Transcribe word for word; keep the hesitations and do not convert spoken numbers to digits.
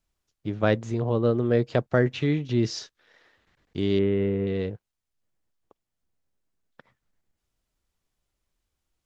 e vai desenrolando meio que a partir disso. E